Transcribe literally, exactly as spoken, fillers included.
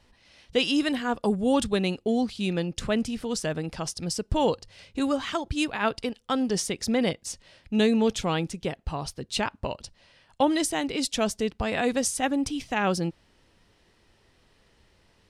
They even have award-winning all-human twenty-four seven customer support who will help you out in under six minutes. No more trying to get past the chatbot. Omnisend is trusted by over seventy thousand